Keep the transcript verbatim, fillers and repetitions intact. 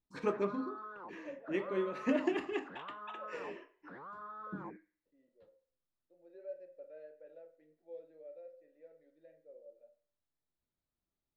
तुम ये कोई बात तो मुझे वैसे पता है पहला पिंक बॉल जो हुआ था ऑस्ट्रेलिया और न्यूजीलैंड का हुआ था।